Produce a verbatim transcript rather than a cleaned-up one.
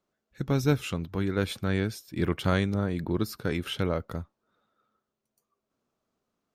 "Chyba zewsząd, bo i leśna jest, i ruczajna, i górska, i wszelaka."